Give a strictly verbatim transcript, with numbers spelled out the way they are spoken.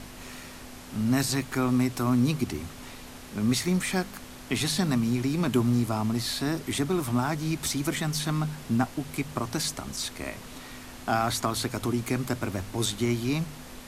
Neřekl mi to nikdy. Myslím však, že se nemýlím, domnívám-li se, že byl v mládí přívržencem nauky protestantské a stal se katolíkem teprve později,